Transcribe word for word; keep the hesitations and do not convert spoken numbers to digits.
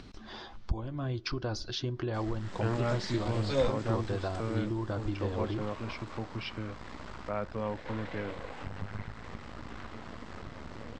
Poema itxuraz sinple hauen konplikazioaren kontu ote da lilurabide hori?